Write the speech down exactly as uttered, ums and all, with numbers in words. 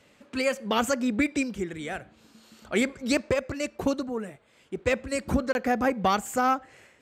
players Barça की भी team खेल रही है यार, और ये ये पेप ने खुद बोला है, ये पेप ने खुद रखा है भाई बारसा